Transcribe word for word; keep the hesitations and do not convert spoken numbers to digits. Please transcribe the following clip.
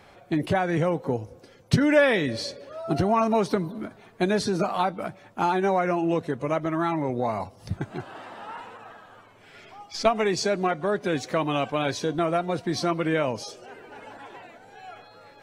in Kathy Hochul. Two days until one of the most, and this is, I, I know I don't look it, but I've been around a little while. Somebody said my birthday's coming up, and I said, no, that must be somebody else.